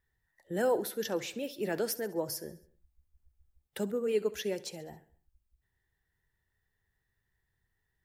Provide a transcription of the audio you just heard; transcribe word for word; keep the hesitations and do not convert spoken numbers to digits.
Leo usłyszał śmiech i radosne głosy. To były jego przyjaciele.